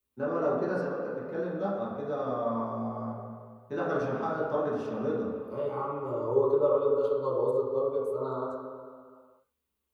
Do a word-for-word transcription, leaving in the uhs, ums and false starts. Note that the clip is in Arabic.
انما لو كده زي ما انت بتتكلم، لا كده كده احنا مش هنحقق التارجت الشهري ده. لا يا عم، هو كده الراجل ده عشان هو بوظ التارجت، فانا